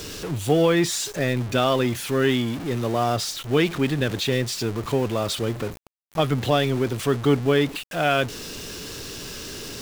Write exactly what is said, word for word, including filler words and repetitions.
Voice and DALL-E three in the last week. We didn't have a chance to record last week, but I've been playing it with it for a good week. Uh,